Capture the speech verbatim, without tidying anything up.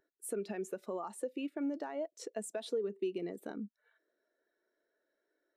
sometimes the philosophy from the diet, especially with veganism.